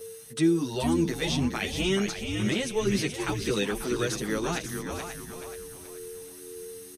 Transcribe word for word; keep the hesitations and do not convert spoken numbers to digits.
Do long division by hand? You may as well use a calculator for the rest of your life.